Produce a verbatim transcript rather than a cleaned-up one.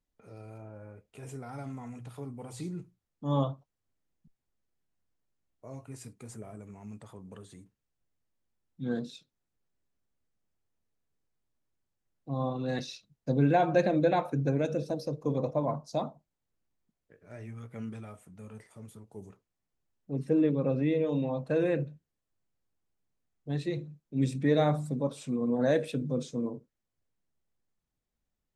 آه كأس العالم مع منتخب البرازيل. اه. اه كسب كأس العالم مع منتخب البرازيل. ماشي. اه ماشي. طب اللاعب ده كان بيلعب في الدوريات الخمسة الكبرى طبعا صح؟ ايوه كان بيلعب في الدوريات الخمسة الكبرى. قلت لي برازيلي ومعتزل. ماشي. ومش بيلعب في برشلونة، ما لعبش في برشلونة.